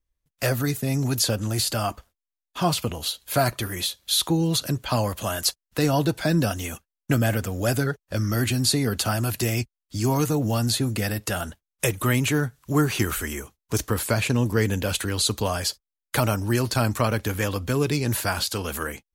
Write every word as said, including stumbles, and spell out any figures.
everything would suddenly stop. Hospitals, factories, schools, and power plants, they all depend on you. No matter the weather, emergency, or time of day, you're the ones who get it done. At Grainger, we're here for you with professional-grade industrial supplies. Count on real-time product availability and fast delivery.